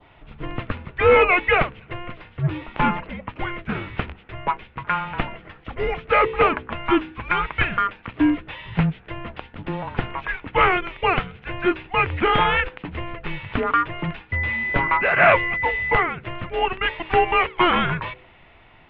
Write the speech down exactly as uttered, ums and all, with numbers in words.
Gonna get two step left. She's fine as wine. She's just my kind. That ass was so fine. She wanna make me blow my mind.